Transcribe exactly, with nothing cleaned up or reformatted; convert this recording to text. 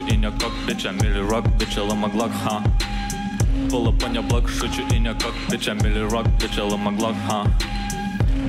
in your cock, bitch, I'm really rock, bitch, I love my Glock, huh? Pull up on your block, shoot you in your cock, bitch, I'm really rock, bitch, I love my Glock, huh?